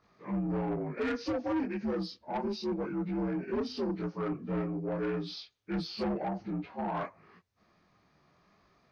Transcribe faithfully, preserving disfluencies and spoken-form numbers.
alone. And it's so funny because obviously what you're doing is so different than what is is so often taught.